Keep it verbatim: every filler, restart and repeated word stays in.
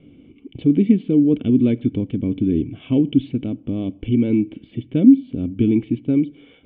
So this is uh, what I would like to talk about today, how to set up uh, payment systems, uh, billing systems